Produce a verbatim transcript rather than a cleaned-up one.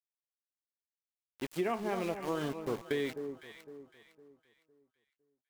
If you don't have enough room for big